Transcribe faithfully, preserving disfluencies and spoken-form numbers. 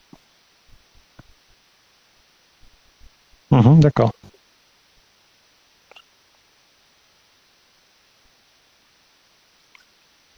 Mhm, d'accord.